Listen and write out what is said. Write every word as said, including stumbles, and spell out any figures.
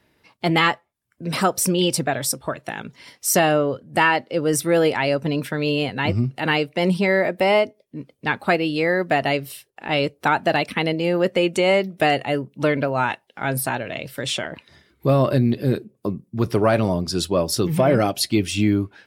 And that helps me to better support them. So that it was really eye-opening for me. And I mm-hmm. and I've been here a bit, not quite a year, but I've I thought that I kind of knew what they did, but I learned a lot on Saturday for sure. Well, and uh, with the ride-alongs as well. So mm-hmm. FireOps gives you